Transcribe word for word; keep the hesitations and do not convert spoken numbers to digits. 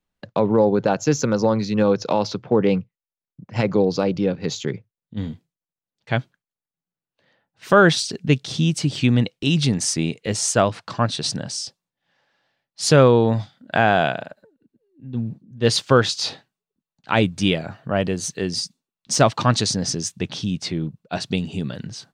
a role with that system, as long as you know it's all supporting Hegel's idea of history. Mm. Okay. First, the key to human agency is self-consciousness. So uh, this first idea, right, is is self-consciousness is the key to us being humans,